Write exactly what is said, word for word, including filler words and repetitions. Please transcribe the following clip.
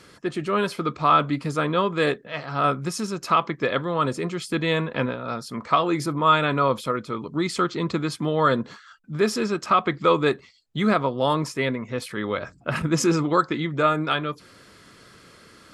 that you join us for the pod, because I know that uh, this is a topic that everyone is interested in. And uh, some colleagues of mine I know have started to research into this more. And this is a topic, though, that you have a long-standing history with. This is work that you've done, I know,